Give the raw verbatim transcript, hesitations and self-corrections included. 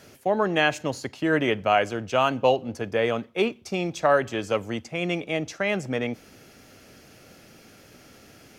Former National Security Advisor John Bolton today on eighteen charges of retaining and transmitting